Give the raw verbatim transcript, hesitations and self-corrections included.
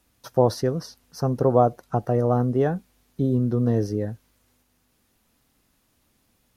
Els fòssils s'han trobat a Tailàndia i Indonèsia.